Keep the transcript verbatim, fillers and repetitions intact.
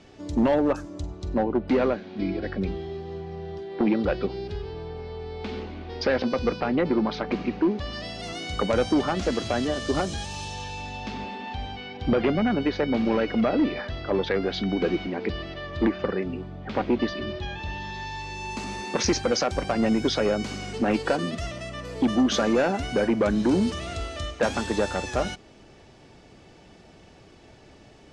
nol lah, nol rupiah lah di rekening. Puyeng nggak tuh? Saya sempat bertanya di rumah sakit itu kepada Tuhan, saya bertanya, Tuhan, bagaimana nanti saya memulai kembali ya kalau saya sudah sembuh dari penyakit liver ini, hepatitis ini? Persis pada saat pertanyaan itu saya naikkan ibu saya dari Bandung datang ke Jakarta.